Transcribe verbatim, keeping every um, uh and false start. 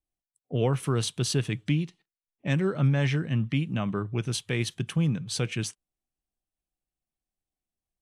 Or for a specific beat, enter a measure and beat number with a space between them, such as